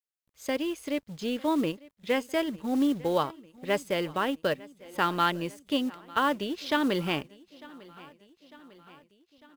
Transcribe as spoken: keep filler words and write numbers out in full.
सरीसृप जीवों में रसेल भूमि बोआ, रसेल वाइपर, सामान्य स्किंक आदि शामिल हैं।